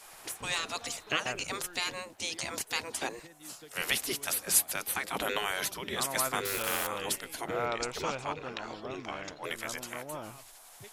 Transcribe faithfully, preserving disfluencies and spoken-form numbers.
früher wirklich alle geimpft werden, die geimpft werden können. Wie wichtig das ist, zeigt auch eine neue Studie, ist gestern äh, rausgekommen, die ist gemacht worden an der Humboldt-Universität.